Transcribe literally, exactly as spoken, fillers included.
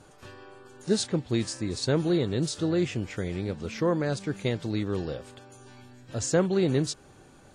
This completes the assembly and installation training of the Shoremaster cantilever lift. Assembly and installation